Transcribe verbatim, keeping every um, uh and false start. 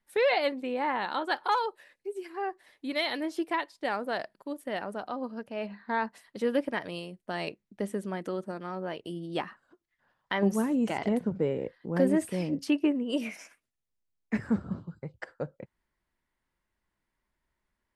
threw it in the air. I was like, oh, yeah, you know, and then she catched it. I was like, caught it. I was like, oh, okay. Huh. And she was looking at me like, this is my daughter. And I was like, yeah, But I'm why are you scared scared of it? Why are because you it's scared? chickeny. Oh my God.